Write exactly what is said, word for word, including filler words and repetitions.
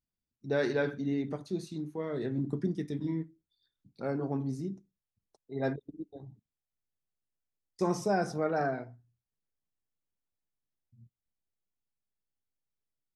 Il a, il a- il est parti aussi une fois. Il y avait une copine qui était venue euh, nous rendre visite. Et il avait dit, euh, sans ça, voilà.